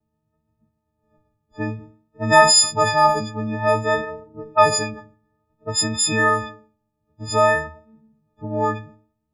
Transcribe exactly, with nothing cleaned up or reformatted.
And that's what happens when you have that, I think, a sincere desire toward